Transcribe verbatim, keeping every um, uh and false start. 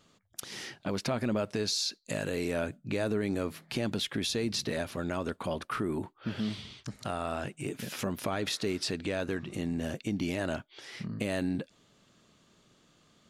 I was talking about this at a uh, gathering of Campus Crusade staff, or now they're called Crew, mm-hmm. uh, it, yeah. from five states had gathered in uh, Indiana. Mm-hmm. And